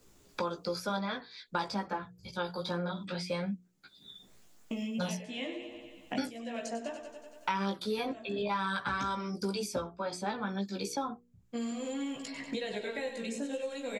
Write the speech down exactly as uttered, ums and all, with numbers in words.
por tu zona. Bachata, estaba escuchando recién. No sé. ¿A quién? ¿A quién de bachata? ¿A quién? Eh, a, a um, Turizo, ¿puede ser? ¿Manuel Turizo? Mm, mira, yo creo que de Turizo yo lo único que